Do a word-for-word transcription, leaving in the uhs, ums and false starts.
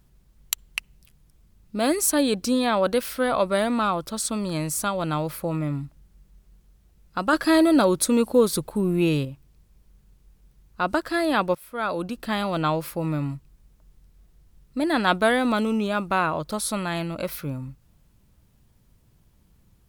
Mensah yɛ din a wɔde frɛ ɔbarima a ɔtɔ so mmiɛnsa wɔ n'awofo mu. Abakan no na otumi kɔɔ sukuu wie. Abakan yɛ abɔfra a odi kan wɔ n'awofo mu. Me na n'abarima no nuaba a ɔtɔ so nan no afiri mu.